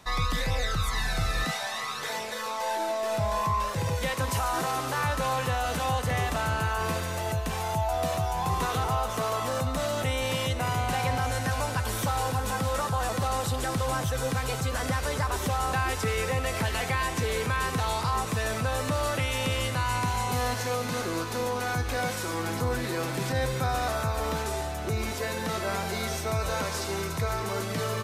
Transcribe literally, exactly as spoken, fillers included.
예전처럼 날 돌려줘 제발. 너가 없어 눈물이 나. 내겐 너는 악몽 같았어. 환상으로 보였어. 신경도 안 쓰고 가겠지. 난 약을 잡았어. 날 지르는 칼날 같지만 너 없음 눈물이 나. 예전으로 돌아가 손을 돌려줘 제발. 이젠 너가 있어 다시 검은 눈